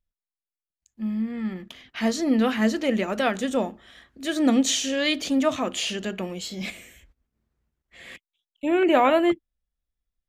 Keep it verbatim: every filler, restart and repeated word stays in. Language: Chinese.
嗯，还是你说还是得聊点儿这种，就是能吃一听就好吃的东西，因为聊的那